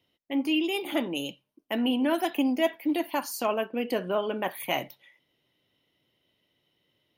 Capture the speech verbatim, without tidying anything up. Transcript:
Yn dilyn hynny, ymunodd ag Undeb Cymdeithasol a Gwleidyddol y Merched.